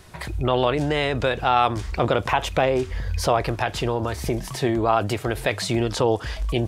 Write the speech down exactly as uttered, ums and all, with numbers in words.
Not a lot in there, but um, I've got a patch bay so I can patch in all my synths to uh, different effects units or in